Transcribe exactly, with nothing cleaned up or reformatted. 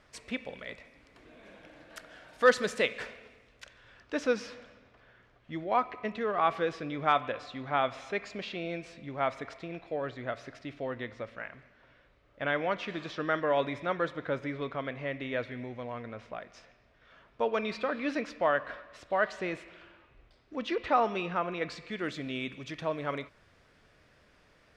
people made. First mistake. This is, you walk into your office and you have this. You have six machines, you have sixteen cores, you have sixty-four gigs of RAM. And I want you to just remember all these numbers because these will come in handy as we move along in the slides. But when you start using Spark, Spark says, would you tell me how many executors you need? Would you tell me how many